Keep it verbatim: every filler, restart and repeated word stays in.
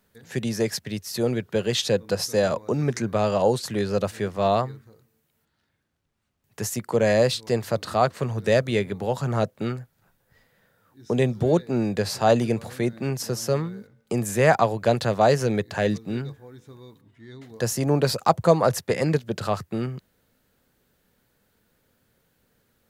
Für diese Expedition wird berichtet, dass der unmittelbare Auslöser dafür war, dass die Quraysh den Vertrag von Hudaybiyah gebrochen hatten und den Boten des heiligen Propheten in sehr arroganter Weise mitteilten, dass sie nun das Abkommen als beendet betrachten